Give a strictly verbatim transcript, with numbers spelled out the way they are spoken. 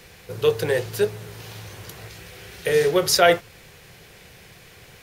دوت نت. ويب سايت